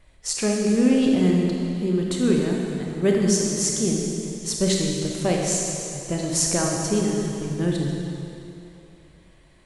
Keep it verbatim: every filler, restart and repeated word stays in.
Strangury and hematuria, and redness of the skin, especially the face, like that of Scarlatina, have been noted.